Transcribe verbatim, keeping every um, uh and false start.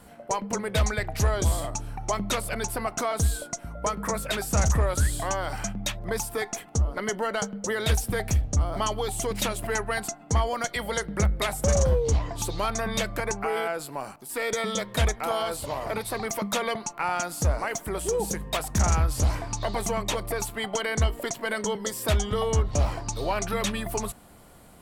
One pull me down my leg dress. Uh. One cuss anytime I cuss. One cross and a side cross. Uh. Mystic, uh. now me brother, realistic. Uh. My way so transparent. My wanna evil like black plastic. So man don't look at the asthma. They say they look at the cause. Every time if I call them answer. My flow so sick past cancer. Rappers want contest me, but they not fit me, then go me saloon. Uh. They want drop me from